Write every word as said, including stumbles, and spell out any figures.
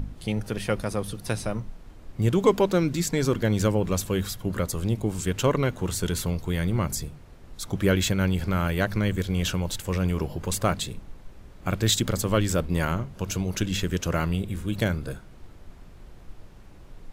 kin, który się okazał sukcesem. Niedługo potem Disney zorganizował dla swoich współpracowników wieczorne kursy rysunku i animacji. Skupiali się na nich na jak najwierniejszym odtworzeniu ruchu postaci. Artyści pracowali za dnia, po czym uczyli się wieczorami i w weekendy.